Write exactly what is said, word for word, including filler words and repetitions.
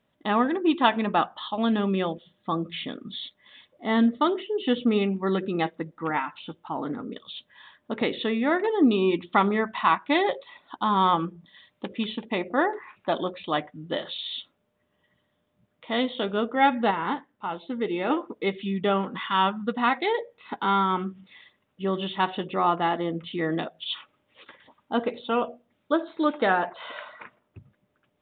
And we're going to be talking about polynomial functions. And functions just mean we're looking at the graphs of polynomials. Okay, so you're going to need from your packet um, the piece of paper that looks like this. Okay, so go grab that, pause the video. If you don't have the packet, um, you'll just have to draw that into your notes. Okay, so let's look at